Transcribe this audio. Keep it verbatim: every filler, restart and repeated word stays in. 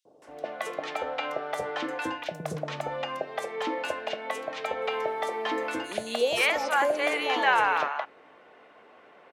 Yes, Vaselina.